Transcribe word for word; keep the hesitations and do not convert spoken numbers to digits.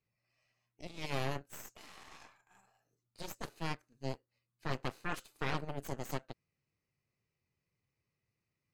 Yeah, it's just the fact that for like the first five minutes of this episode,